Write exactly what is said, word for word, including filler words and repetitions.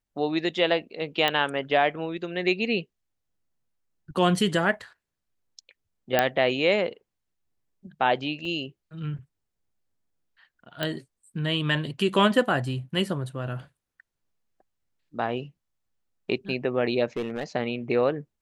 वो भी तो चला, क्या नाम है, जाट मूवी तुमने देखी थी? कौन सी जाट? जाट आई है पाजी की। हम्म, अ, नहीं, मैंने कि कौन से पाजी, नहीं समझ पा रहा। भाई इतनी तो बढ़िया फिल्म है, सनी देओल।